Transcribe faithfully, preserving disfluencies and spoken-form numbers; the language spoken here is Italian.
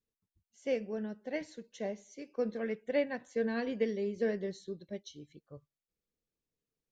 Seguono tre successi contro le tre nazionali delle isole del Sud Pacifico.